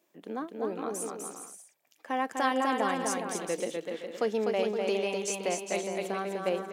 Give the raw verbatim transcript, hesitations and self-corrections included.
uymaz. Karakterler de aynı şekildedir. Fahim Bey, Deli Enişte, Ali Nizami Bey,